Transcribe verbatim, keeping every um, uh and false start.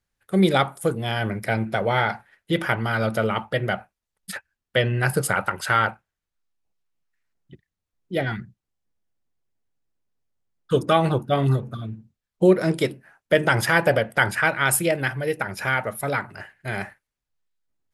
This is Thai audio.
ก็มีรับฝึกงานเหมือนกันแต่ว่าที่ผ่านมาเราจะรับเป็นแบบเป็นนักศึกษาต่างชาติอย่างถูกต้องถูกต้องถูกต้องพูดอังกฤษเป็นต่างชาติแต่แบบต่างชาติอาเซียนนะไม่ได้ต่างชาติแบบฝรั่งนะอ่า